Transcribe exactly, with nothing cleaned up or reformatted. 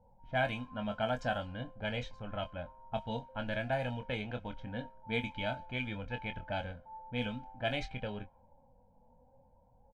Sharing நம்ம கலாச்சாரம்னு கணேஷ் சொல்றாப்ல. அப்போ அந்த ரெண்டாயிரம் முட்டை எங்க போச்சுன்னு வேடிக்கையா கேள்வி ஒன்றை கேட்டிருக்காரு. மேலும் கணேஷ் கிட்ட ஒரு